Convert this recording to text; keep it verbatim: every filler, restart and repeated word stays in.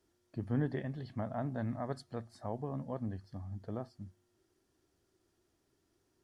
Gewöhne dir endlich mal an, deinen Arbeitsplatz sauber und ordentlich zu hinterlassen.